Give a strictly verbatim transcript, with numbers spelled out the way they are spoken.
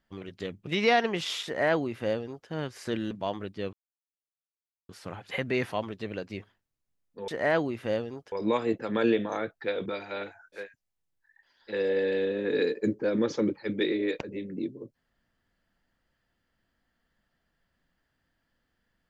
عمرو دياب دي, دي يعني مش قوي فاهم انت، بس اللي بعمرو دياب الصراحة. بتحب ايه في عمرو دياب القديم؟ مش قوي فاهم انت. والله تملي معاك بقى. آه، انت مثلا بتحب ايه قديم ليه برضه؟